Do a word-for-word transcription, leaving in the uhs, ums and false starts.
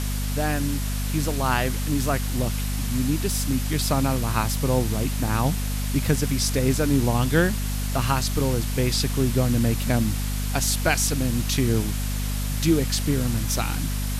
then he's alive, and he's like, look, you need to sneak your son out of the hospital right now, because if he stays any longer, the hospital is basically going to make him a specimen to do experiments on.